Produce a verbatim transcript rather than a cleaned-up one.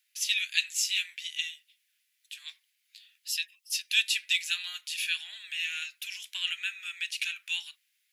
Si le N C M B A, tu vois. C'est deux types d'examens différents, mais euh, toujours par le même medical board.